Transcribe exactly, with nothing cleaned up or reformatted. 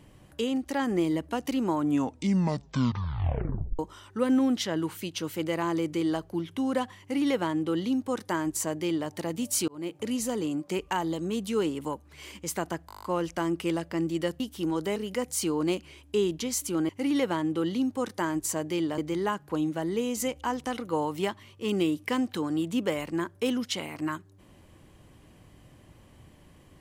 Entra nel patrimonio immateriale. Lo annuncia l'Ufficio federale della cultura, rilevando l'importanza della tradizione risalente al Medioevo. È stata accolta anche la candidatura modernizazione e gestione, rilevando l'importanza della, dell'acqua in Vallese, Alta Argovia e nei cantoni di Berna e Lucerna.